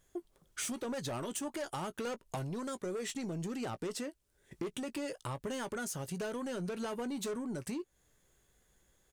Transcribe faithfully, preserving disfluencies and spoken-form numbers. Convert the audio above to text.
શું તમે જાણો છો કે આ ક્લબ અન્યોના પ્રવેશની મંજૂરી આપે છે? એટલે કે આપણે આપણા સાથીદારોને અંદર લાવવાની જરૂર નથી?